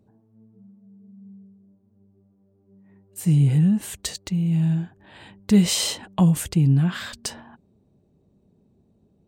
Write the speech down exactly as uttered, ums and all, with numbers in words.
Sie hilft dir, dich auf die Nacht